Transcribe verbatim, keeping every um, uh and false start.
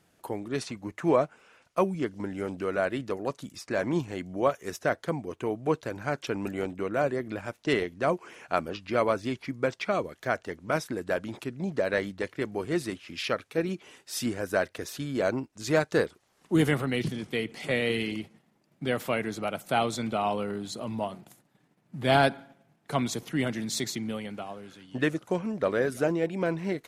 کۆنگرێسی گوتووە ئەو یەک ملیۆن دۆلاری دەوڵەتی ئیسلامی هەیبووە ئێستا کەم بۆتەوە بۆ تەنها چەند ملیۆن دۆلارێک لە هەفتەیەکدا و ئەمەش جیاوازیەکی بەرچاوە کاتێک باس لە دابینکردنی دارایی دەکرێت بۆ هێزێکی شەڕکەری سی هەزار کەسی یان زیاتر. We have information that they pay their fighters about one thousand dollars a month. That comes to three hundred sixty million dollars a year. David Cohen دەڵێ زانیاریمان هەیە